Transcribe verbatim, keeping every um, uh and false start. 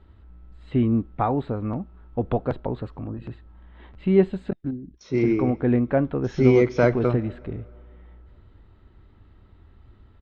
sin pausas, ¿no? O pocas pausas, como dices. Sí, ese es el, el- como Sí, que el encanto de ese sí, nuevo tipo de exacto. series que...